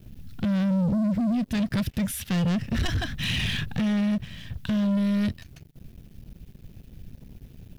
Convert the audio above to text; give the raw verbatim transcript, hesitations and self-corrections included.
um, nie tylko w tych sferach, ale